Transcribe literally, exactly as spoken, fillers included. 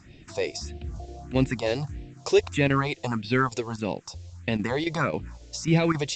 face. Once again, click Generate and observe the result. And there you go. See how we've achieved